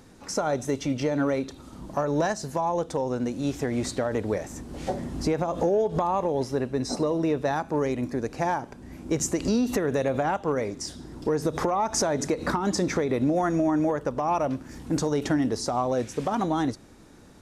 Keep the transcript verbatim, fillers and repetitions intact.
Oxides that you generate are less volatile than the ether you started with. So you have old bottles that have been slowly evaporating through the cap. It's the ether that evaporates, whereas the peroxides get concentrated more and more and more at the bottom until they turn into solids. The bottom line is